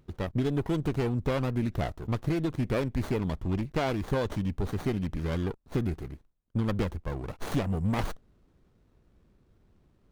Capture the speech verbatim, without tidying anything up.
Mi rendo conto che è un tono delicato, ma credo che i tempi siano maturi. Cari soci di Possessori di Pisello, sedetevi. Non abbiate paura. Siamo maschi.